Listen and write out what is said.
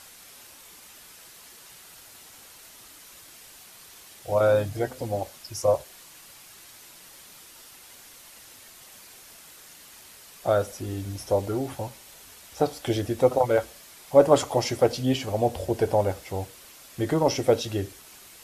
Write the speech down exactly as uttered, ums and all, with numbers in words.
Ouais, exactement, c'est ça. Ah, c'est une histoire de ouf, hein. Ça, parce que j'étais tête en l'air. En fait, moi, je- quand je suis fatigué, je suis vraiment trop tête en l'air, tu vois. Mais que quand je suis fatigué.